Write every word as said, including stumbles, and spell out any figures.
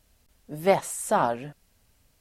vässar